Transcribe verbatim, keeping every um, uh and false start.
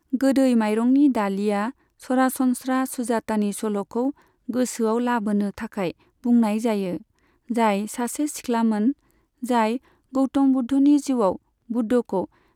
गोदै माइरंनि दालिया सरासनस्रा सुजातानि सल'खौ गोसोआव लाबोनो थाखाय बुंनाय जायो, जाय सासे सिख्लामोन, जाय गौतम बुद्धनि जिउआव बुद्धखौ